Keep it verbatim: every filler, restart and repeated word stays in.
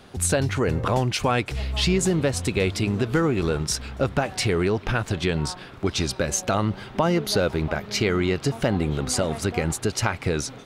Center in Braunschweig, she is investigating the virulence of bacterial pathogens, which is best done by observing bacteria defending themselves against attackers.